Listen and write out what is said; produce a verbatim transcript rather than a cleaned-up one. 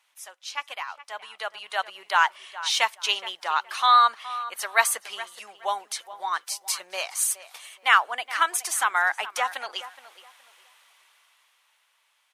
So check it out, w w w dot chef jamie dot com. It's a recipe you won't want to miss. Now, when it comes to summer, I definitely...